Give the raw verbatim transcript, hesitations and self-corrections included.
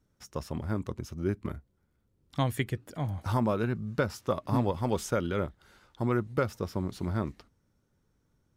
bästa som har hänt att ni satte dit mig. Han fick ett... Oh. Han bara, det är det bästa. Han var, han var säljare. Han var det bästa som, som har hänt.